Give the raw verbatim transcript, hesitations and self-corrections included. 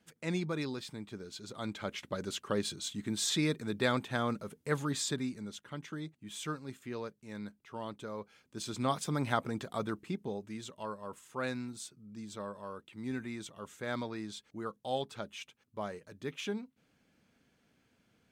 If anybody listening to this is untouched by this crisis, you can see it in the downtown of every city in this country. You certainly feel it in Toronto. This is not something happening to other people. These are our friends. These are our communities, our families. We are all touched by addiction.